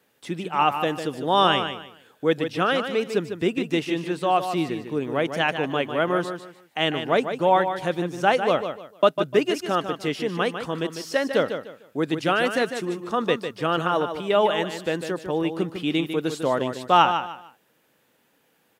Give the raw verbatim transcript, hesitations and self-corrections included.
to the offensive line, where the Giants made some big additions this offseason, including right tackle Mike Remmers and right guard Kevin Zeitler. But the biggest competition might come at center, where the Giants have two incumbents, John Halapio and Spencer Pulley, competing for the starting spot.